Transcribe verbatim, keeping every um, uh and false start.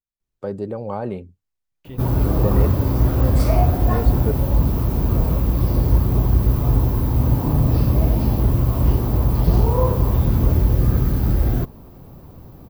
O pai dele é um alien. Que Tenente. É, super.